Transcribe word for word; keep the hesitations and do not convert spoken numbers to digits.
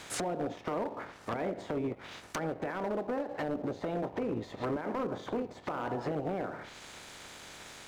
flood and stroke, right? So you bring it down a little bit, and the same with these. Remember, the sweet spot is in here.